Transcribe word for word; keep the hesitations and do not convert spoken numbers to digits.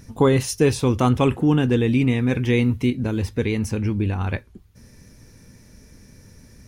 Queste soltanto alcune delle linee emergenti dall'esperienza giubilare.